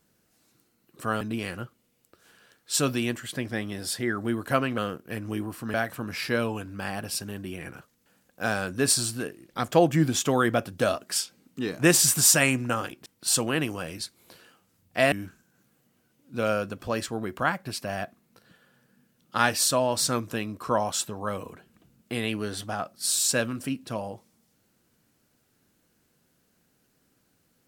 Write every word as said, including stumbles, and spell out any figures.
from Indiana. So the interesting thing is here, we were coming to, and we were from back from a show in Madison, Indiana. Uh, this is the, I've told you the story about the Ducks. Yeah. This is the same night. So anyways, at the, the place where we practiced at, I saw something cross the road. And he was about seven feet tall.